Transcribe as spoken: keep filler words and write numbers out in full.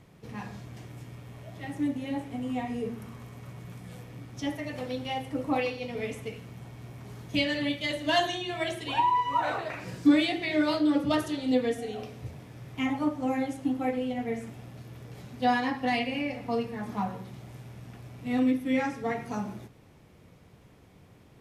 Jasmine Diaz, N E I U. Jessica Dominguez, Concordia University. Kayla Enriquez, Wesleyan University. Maria Figueroa, Northwestern University. Annabelle Flores, Concordia University. Joanna Freire, Holy Cross College. Naomi Frias, Wright College.